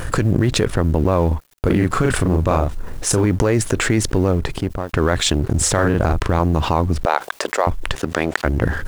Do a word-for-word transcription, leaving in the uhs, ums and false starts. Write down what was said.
Couldn't reach it from below, but you could from above, so we blazed the trees below to keep our direction and started up round the hog's back to drop to the bank under.